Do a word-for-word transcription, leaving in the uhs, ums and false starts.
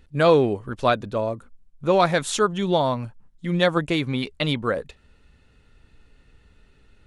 "No," replied the dog. "Though I have served you long, you never gave me any bread."